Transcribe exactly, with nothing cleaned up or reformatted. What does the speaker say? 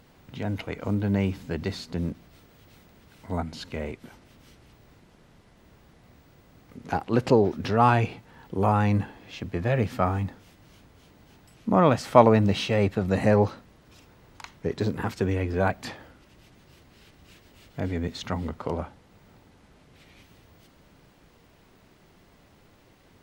gently underneath the distant landscape. That little dry line should be very fine, more or less following the shape of the hill, but it doesn't have to be exact. Maybe a bit stronger colour.